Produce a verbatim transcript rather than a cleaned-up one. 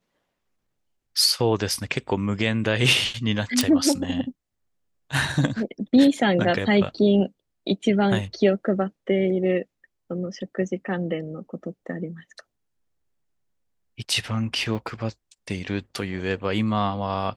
そうですね。結構無限大になっちゃいますね。B さんなんがかやっぱ、最近一番はい。気を配っている、その食事関連のことってありますか？一番気を配っているといえば、今は